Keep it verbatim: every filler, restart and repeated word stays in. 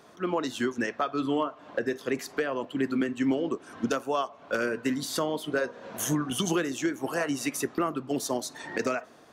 simplement les yeux. Vous n'avez pas besoin d'être l'expert dans tous les domaines du monde ou d'avoir euh, des licences. Ou vous ouvrez les yeux et vous réalisez que c'est plein de bon sens. Mais dans la